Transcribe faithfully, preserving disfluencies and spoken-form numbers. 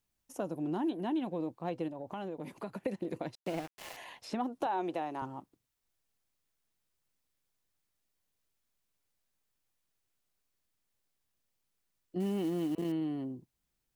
サーとかも何、何のことを書いてるのか分からないとこよく書かれたりとかして、しまったみたいな。うんうんうん。